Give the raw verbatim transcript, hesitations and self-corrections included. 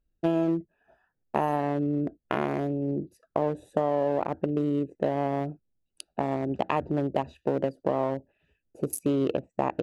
Um, and also I believe the um, the admin dashboard as well to see if that